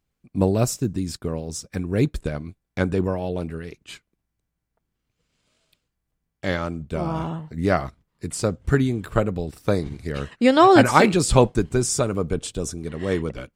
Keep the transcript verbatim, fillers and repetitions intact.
molested these girls and raped them, and they were all underage. And, uh, wow. yeah, it's a pretty incredible thing here. You know, and I just hope that this son of a bitch doesn't get away with it.